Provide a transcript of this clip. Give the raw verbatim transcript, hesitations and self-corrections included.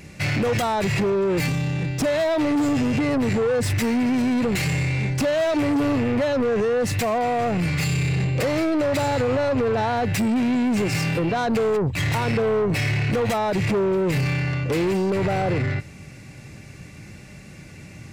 Nobody could. Tell me who can give me this freedom. Tell me who can get me this far. Ain't nobody love me like Jesus. And I know, I know, nobody could. Ain't nobody.